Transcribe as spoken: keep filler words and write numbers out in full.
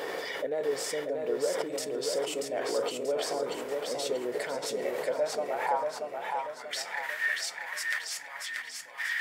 and that is send them directly to the social networking website and share your content, because that's on the house.